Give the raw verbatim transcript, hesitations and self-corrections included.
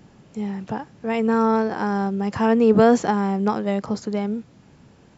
yeah but right now uh my current neighbours I'm not very close to them